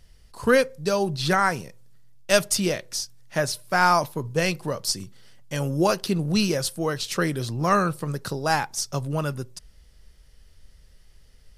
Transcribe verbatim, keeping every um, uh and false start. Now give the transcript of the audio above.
Crypto giant F T X has filed for bankruptcy. And what can we as Forex traders learn from the collapse of one of the